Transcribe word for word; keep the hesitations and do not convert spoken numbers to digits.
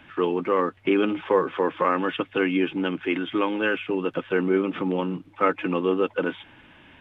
road, or even for, for farmers if they're using them fields along there, so that if they're moving from one part to another, that, that it's